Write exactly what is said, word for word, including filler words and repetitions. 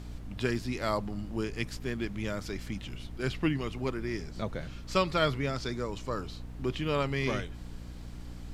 Jay-Z album with extended Beyonce features. That's pretty much what it is. Okay. Sometimes Beyonce goes first, but you know what I mean? Right.